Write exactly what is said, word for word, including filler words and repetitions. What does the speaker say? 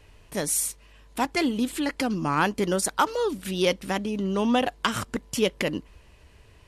Dis wat 'n lieflike maand en ons almal weet wat die nommer agt beteken.